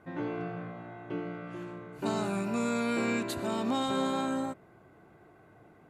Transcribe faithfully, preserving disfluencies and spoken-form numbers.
마음을 담아